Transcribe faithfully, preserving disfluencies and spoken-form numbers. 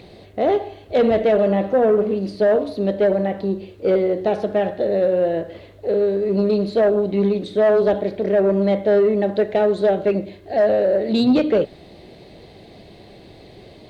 Eh? E me te una col linceau, me te una qui tassa per un linceau, du linceau, après tu reun mettere una autre causa, enfin, ligne che.